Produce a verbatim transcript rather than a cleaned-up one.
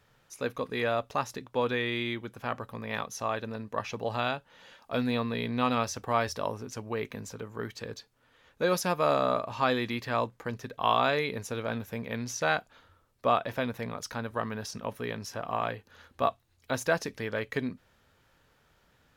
So they've got the uh, plastic body with the fabric on the outside and then brushable hair. Only on the Nana Surprise dolls, it's a wig instead of rooted. They also have a highly detailed printed eye instead of anything inset, but if anything, that's kind of reminiscent of the inset eye. But aesthetically, they couldn't